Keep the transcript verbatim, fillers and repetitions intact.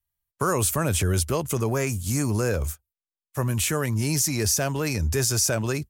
Burrow's furniture is built for the way you live. From ensuring easy assembly and disassembly